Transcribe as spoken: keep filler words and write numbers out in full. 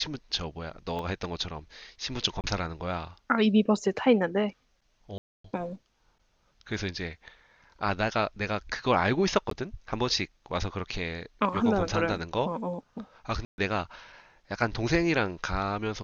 신분 저 뭐야 너가 했던 것처럼 신분증 검사를 하는 거야. 아, 이미 버스에 타 있는데. 어, 응. 그래서 이제 아 내가 내가 그걸 알고 있었거든. 한 번씩 와서 그렇게 어, 여권 하면 그래. 검사한다는 어, 거. 어, 어. 아 근데 내가 약간 동생이랑 가면서